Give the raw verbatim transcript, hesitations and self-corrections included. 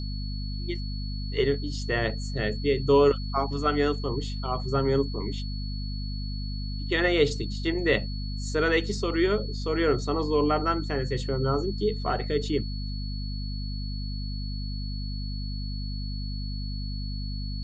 İngiliz Elif işte evet, evet. Bir doğru. Hafızam yanıltmamış. Hafızam yanıltmamış. İki öne geçtik. Şimdi sıradaki soruyu soruyorum. Sana zorlardan bir tane seçmem lazım ki farkı açayım.